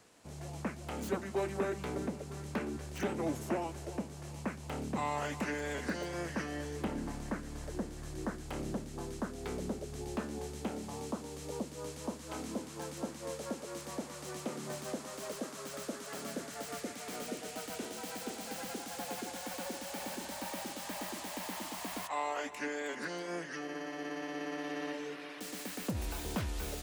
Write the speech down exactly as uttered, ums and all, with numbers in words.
Is everybody ready? Get no front. I can't hear you. I can't hear you.